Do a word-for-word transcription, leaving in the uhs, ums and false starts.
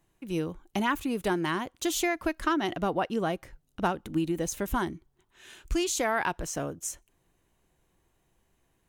review. And after you've done that, just share a quick comment about what you like about We Do This for Fun. Please share our episodes.